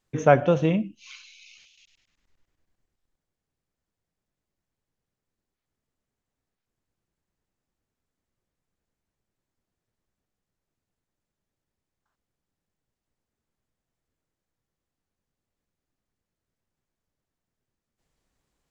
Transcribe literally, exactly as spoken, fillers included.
Exacto, sí.